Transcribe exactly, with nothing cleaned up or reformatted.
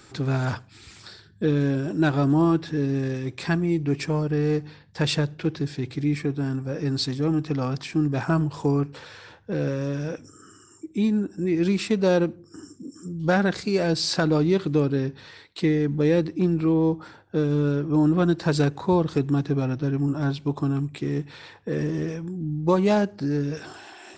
و نغمات کمی دچار تشتت فکری شدن و انسجام اطلاعاتشون به هم خورد. این ریشه در برخی از سلایق داره که باید این رو به عنوان تذکر خدمت برادرمون عرض بکنم که باید